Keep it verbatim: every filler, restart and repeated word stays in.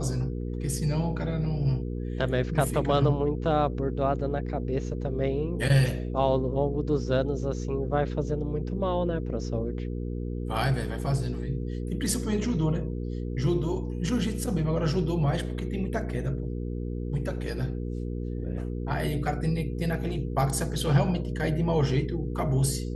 fazendo. Porque senão o cara não... Também ficar fica, tomando não. muita bordoada na cabeça também, é. ao longo dos anos, assim, vai fazendo muito mal, né, pra saúde. Vai, velho, vai fazendo, velho. E principalmente judô, né? Judô, jiu-jitsu também, mas agora judô mais porque tem muita queda, pô. Muita queda. É. Aí o cara tem, tem naquele impacto, se a pessoa realmente cair de mau jeito, acabou-se.